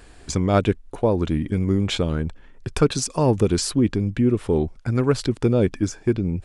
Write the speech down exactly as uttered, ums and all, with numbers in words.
There's a magic quality in moonshine. It touches all that is sweet and beautiful, and the rest of the night is hidden.